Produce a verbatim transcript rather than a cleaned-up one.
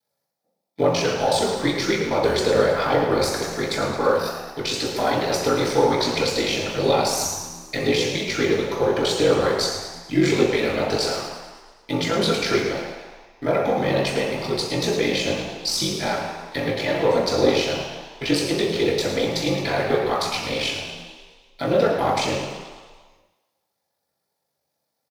One should also pre-treat mothers that are at high risk of preterm birth, which is defined as thirty-four weeks of gestation or less, and they should be treated with corticosteroids, usually betamethasone. In terms of treatment, medical management includes intubation, C PAP, and mechanical ventilation, which is indicated to maintain adequate oxygenation. Another option